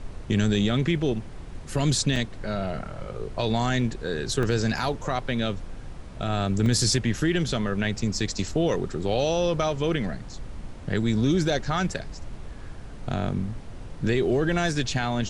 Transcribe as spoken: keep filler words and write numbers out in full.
You know, the young people from S N C C uh, aligned uh, sort of as an outcropping of um, the Mississippi Freedom Summer of nineteen sixty-four, which was all about voting rights. Right? We lose that context. Um, they organized a challenge